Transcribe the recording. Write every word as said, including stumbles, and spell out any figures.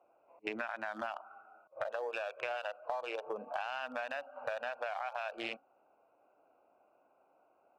بمعنى ما، فلولا كانت قرية آمنت فنفعها إيمانها